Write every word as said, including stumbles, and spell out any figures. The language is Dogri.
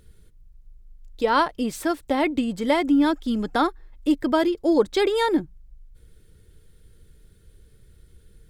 क्या इस हफ्तै डीजलै दियां कीमतां इक बारी होर चढ़ियां न?